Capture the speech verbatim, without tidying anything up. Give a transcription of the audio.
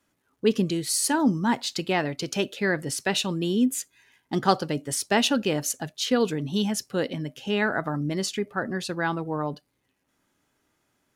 We can do so much together to take care of the special needs and cultivate the special gifts of children He has put in the care of our ministry partners around the world.